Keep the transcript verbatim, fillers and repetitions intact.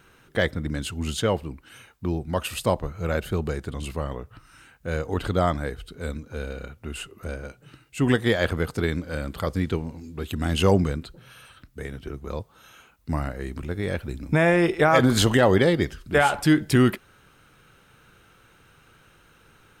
Kijk naar die mensen hoe ze het zelf doen. Ik bedoel, Max Verstappen rijdt veel beter dan zijn vader uh, ooit gedaan heeft. En uh, dus uh, zoek lekker je eigen weg erin. Uh, het gaat er niet om dat je mijn zoon bent. Ben je natuurlijk wel. Maar je moet lekker je eigen ding doen. Nee, ja. En het is ook jouw idee dit. Dus. Ja, tu- tuurlijk.